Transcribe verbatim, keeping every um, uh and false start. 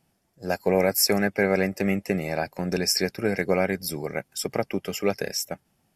La colorazione è prevalentemente nera con delle striature irregolari azzurre, soprattutto sulla testa.